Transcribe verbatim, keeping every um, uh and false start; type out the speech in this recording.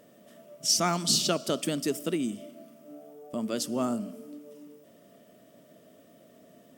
Psalms chapter twenty-three, from verse one.